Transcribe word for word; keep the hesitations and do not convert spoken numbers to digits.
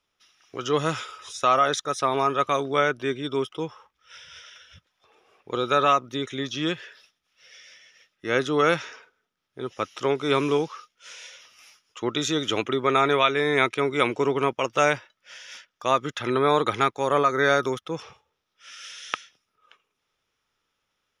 वो जो है सारा इसका सामान रखा हुआ है, देखिए दोस्तों। और इधर आप देख लीजिए, यह जो है इन पत्थरों की हम लोग छोटी सी एक झोंपड़ी बनाने वाले हैं यहाँ, क्योंकि हमको रुकना पड़ता है काफ़ी ठंड में और घना कोहरा लग रहा है दोस्तों।